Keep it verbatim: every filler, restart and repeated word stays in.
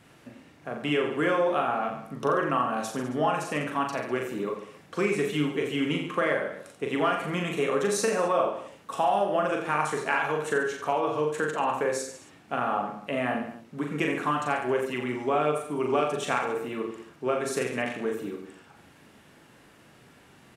uh, be a real uh, burden on us. We want to stay in contact with you. Please, if you if you need prayer, if you want to communicate, or just say hello, call one of the pastors at Hope Church, call the Hope Church office, um, and we can get in contact with you. We love, we would love to chat with you, love to stay connected with you.